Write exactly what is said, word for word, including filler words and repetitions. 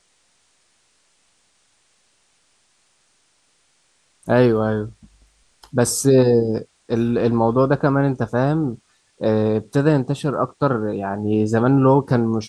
ايوه ايوه. بس آه، ال- الموضوع ده كمان انت فاهم، آه، ابتدى ينتشر اكتر. يعني زمان اللي هو كان